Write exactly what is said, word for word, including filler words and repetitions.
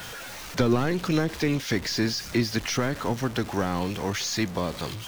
The line connecting fixes is the track over the ground or sea bottom.